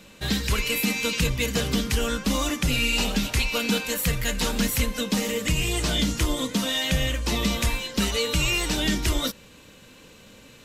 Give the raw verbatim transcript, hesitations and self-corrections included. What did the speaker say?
Porque siento que pierdo el control por ti. Y cuando te acercas yo me siento perdido en tu cuerpo.